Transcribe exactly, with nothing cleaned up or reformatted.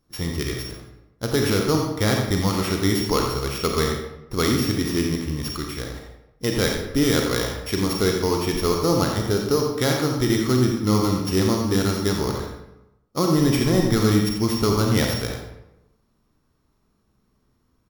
с интересом, а также о том, как ты можешь это использовать, чтобы твои собеседники не скучали. Итак, первое, чему стоит поучиться у Тома, это то, как он переходит к новым темам для разговора. Он не начинает говорить с пустого места.